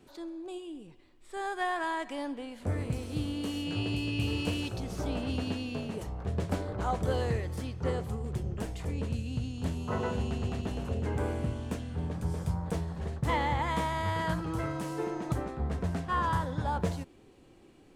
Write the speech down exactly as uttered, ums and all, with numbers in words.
To me, so that I can be free to see how birds eat their food in the trees. Ham, I love to